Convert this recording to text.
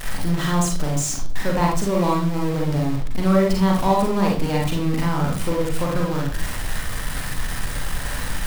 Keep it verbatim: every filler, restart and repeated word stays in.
from the house place, her back to the long hall window, in order to have all the light the afternoon hour afforded for her work.